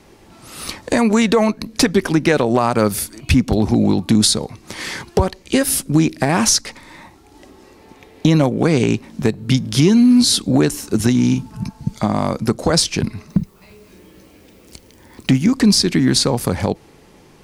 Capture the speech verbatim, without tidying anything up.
And we don't typically get a lot of people who will do so. But if we ask in a way that begins with the, uh, the question, do you consider yourself a helper?